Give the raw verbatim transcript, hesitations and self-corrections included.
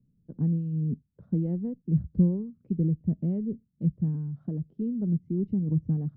אני חייבת לכתוב כדי לתעד את החלקים במציאות שאני רוצה להכתוב.